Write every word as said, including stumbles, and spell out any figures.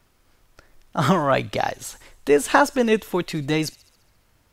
Alright guys, this has been it for today's